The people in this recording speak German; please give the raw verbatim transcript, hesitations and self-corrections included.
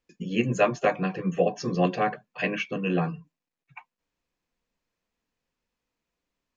jeden Samstag nach dem Wort zum Sonntag eine Stunde lang.